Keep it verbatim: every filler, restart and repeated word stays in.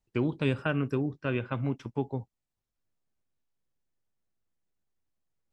¿Te gusta viajar? ¿No te gusta? ¿Viajas mucho, poco?